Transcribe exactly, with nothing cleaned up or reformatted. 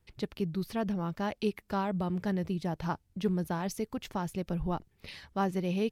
जबकि दूसरा धमाका एक कार बम का नतीजा था जो मज़ार से कुछ फासले पर हुआ। वाज़ेह है